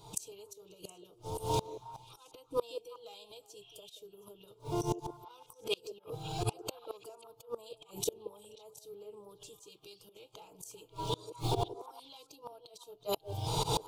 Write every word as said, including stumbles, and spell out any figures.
ছেড়ে চলে গেল। হঠাৎ মেয়েদের লাইনে চিৎকার শুরু হলো। অর্ক দেখল একটা রোগা মতো মেয়ে একজন মহিলার চুলের মুঠি চেপে ধরে টানছে। মহিলাটি মোটা সোটা,